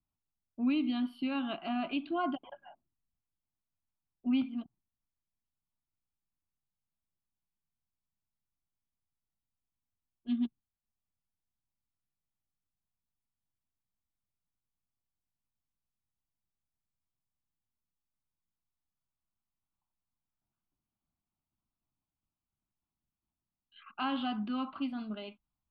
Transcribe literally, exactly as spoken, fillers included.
Oui, bien sûr. Euh, et toi, d'ailleurs- oui, dis-moi. Mhm. Ah, j'adore Prison Break.